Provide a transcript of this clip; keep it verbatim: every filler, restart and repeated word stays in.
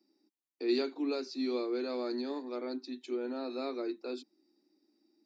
Eiakulazioa bera baino garrantzitsuena da gaitasun hori.